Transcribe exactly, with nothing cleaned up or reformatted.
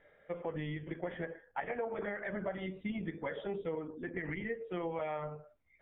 So for the, for the question, I don't know whether everybody sees the question, so let me read it. So uh,